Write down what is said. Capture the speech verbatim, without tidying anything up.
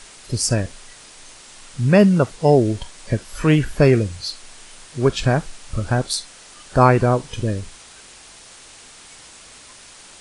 to say, men of old had three failings, which have, perhaps, died out today.